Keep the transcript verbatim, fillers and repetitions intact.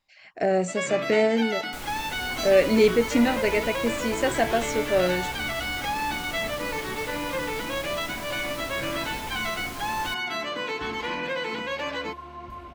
Heu, ça s'appelle, heu, Les Petits Mœurs d'Agatha Christie. Ça, ça passe sur, heu, j